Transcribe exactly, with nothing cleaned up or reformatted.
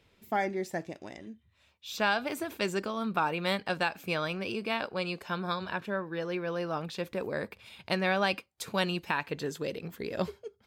Find your second win. Shove is a physical embodiment of that feeling that you get when you come home after a really, really long shift at work and there are like twenty packages waiting for you.